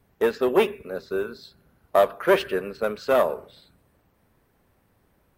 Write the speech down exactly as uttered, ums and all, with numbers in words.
is the weaknesses of Christians themselves.